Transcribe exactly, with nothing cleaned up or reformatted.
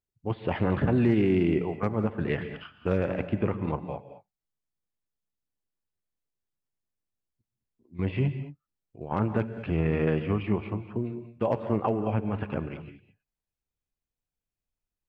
بص احنا نخلي اوباما ده في الاخر، ده اكيد رقم اربعه. ماشي. وعندك آه، جورج واشنطن، ده اصلا اول واحد مسك امريكا.